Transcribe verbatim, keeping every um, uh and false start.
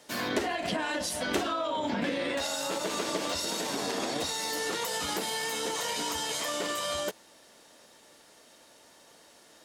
Der catch no mehr.